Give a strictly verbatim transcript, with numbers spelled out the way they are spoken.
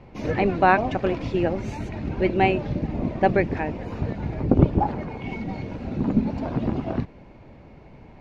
I'm back, Chocolate Hills, with my Dabber Card.